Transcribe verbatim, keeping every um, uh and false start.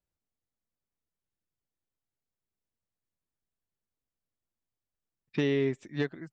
Sí, sí, yo creo,